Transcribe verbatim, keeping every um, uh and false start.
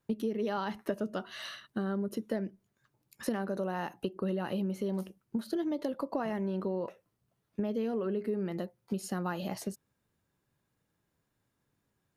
kirjaa, että tota, uh, mutta sitten sen alkoi tulee pikkuhiljaa ihmisiä, mutta musta tuntuu, että meitä oli koko ajan, niin kuin, meitä ei ollut yli kymmentä missään vaiheessa.